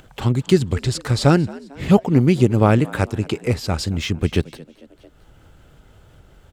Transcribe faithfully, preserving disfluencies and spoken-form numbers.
تھۄنگہٕ كِس بٔٹھِس كھسان ہیوٚک نہٕ مےٚ ینہٕ والہِ خطرٕ كہِ احساسہٕ نِشہِ بچِتھ ۔